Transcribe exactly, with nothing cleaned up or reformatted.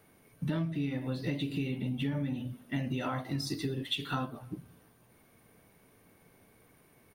Dampier was educated in Germany and the Art Institute of Chicago.